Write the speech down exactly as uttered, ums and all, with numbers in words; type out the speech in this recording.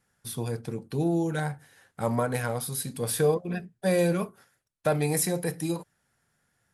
sus estructuras, han manejado sus situaciones, pero también he sido testigo